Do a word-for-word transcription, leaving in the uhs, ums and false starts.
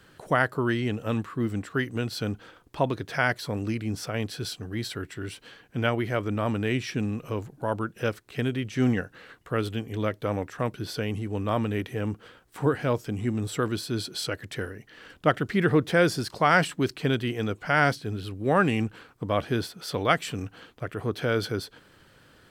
quackery and unproven treatments and public attacks on leading scientists and researchers. And now we have the nomination of Robert F. Kennedy Junior President-elect Donald Trump is saying he will nominate him for Health and Human Services Secretary. Doctor Peter Hotez has clashed with Kennedy in the past and is warning about his selection. Doctor Hotez has